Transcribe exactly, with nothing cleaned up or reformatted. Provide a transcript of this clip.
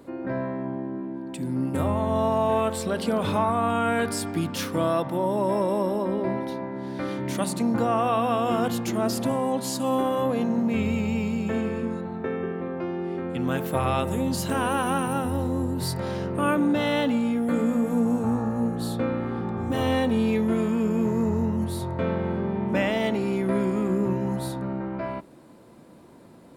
Do not let your hearts be troubled. Trust in God, trust also in me. In my Father's house are many rooms, many rooms, many rooms.